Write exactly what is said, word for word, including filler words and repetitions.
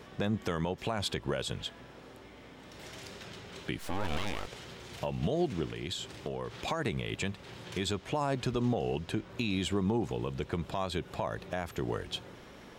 than thermoplastic resins. Before mold, a mold release, or parting agent, is applied to the mold to ease removal of the composite part afterwards.